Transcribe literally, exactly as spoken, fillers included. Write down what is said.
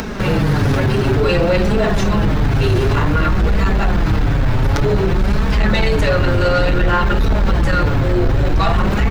มันมีอีกเวลเว้ยที่แบบช่วงปีที่ผ่านมากูแทบแบบกูแทบไม่ได้เจอมันเลยเวลามันเข้ามาเจอกูกูก็ทำแต่